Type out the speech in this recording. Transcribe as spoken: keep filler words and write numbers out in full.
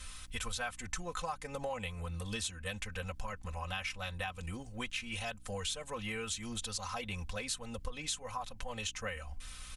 It was after two o'clock in the morning when the lizard entered an apartment on Ashland Avenue, which he had for several years used as a hiding place when the police were hot upon his trail.